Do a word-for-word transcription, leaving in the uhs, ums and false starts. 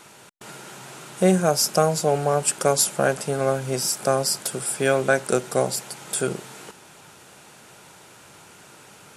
He has done so much ghostwriting that he starts to feel like a ghost, too.